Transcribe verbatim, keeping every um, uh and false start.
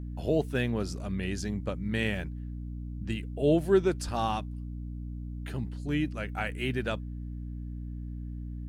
The whole thing was amazing, but man, the over the top, complete, like I ate it up.